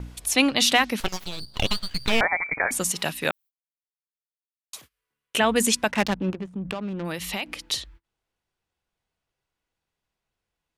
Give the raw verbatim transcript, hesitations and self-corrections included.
zwingend eine Stärke von ist das sich dafür. Ich glaube, Sichtbarkeit hat einen gewissen Dominoeffekt.